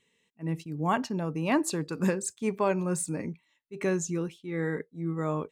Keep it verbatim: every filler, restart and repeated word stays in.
And if you want to know the answer to this, keep on listening, because you'll hear you wrote,